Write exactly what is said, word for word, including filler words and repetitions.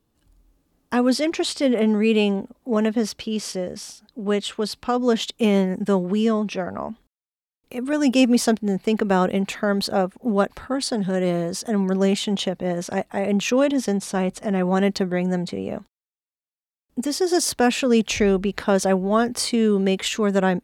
I was interested in reading one of his pieces, which was published in the Wheel Journal. It really gave me something to think about in terms of what personhood is and relationship is. I, I enjoyed his insights, and I wanted to bring them to you. This is especially true because I want to make sure that I'm